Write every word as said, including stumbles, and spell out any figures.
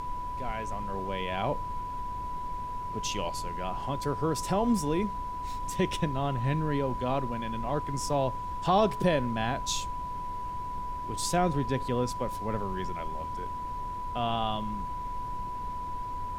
guys on their way out. But you also got Hunter Hearst Helmsley taking on Henry O'Godwin in an Arkansas hog pen match, which sounds ridiculous, but for whatever reason I loved it. Um,